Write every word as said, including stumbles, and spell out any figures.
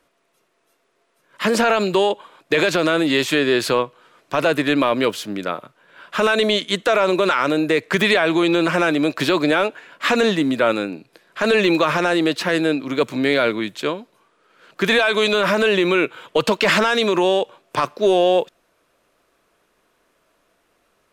한 사람도 내가 전하는 예수에 대해서 받아들일 마음이 없습니다. 하나님이 있다라는 건 아는데 그들이 알고 있는 하나님은 그저 그냥 하늘님이라는, 하늘님과 하나님의 차이는 우리가 분명히 알고 있죠. 그들이 알고 있는 하늘님을 어떻게 하나님으로 바꾸어